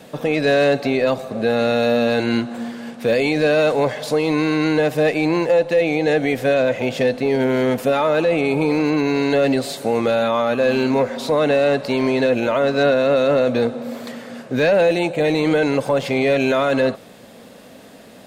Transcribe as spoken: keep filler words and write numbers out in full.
ذات أخدان فإذا أحصن فإن أتين بفاحشة فعليهن نصف ما على المحصنات من العذاب ذلك لمن خشي العنت